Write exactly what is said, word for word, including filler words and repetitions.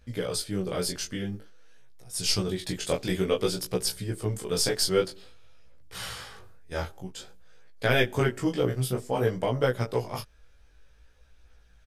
Liga aus vierunddreißig Spielen. Das ist schon richtig stattlich. Und ob das jetzt Platz vier, fünf oder sechs wird, pff, ja gut. Kleine Korrektur, glaube ich, müssen wir vornehmen. Bamberg hat doch acht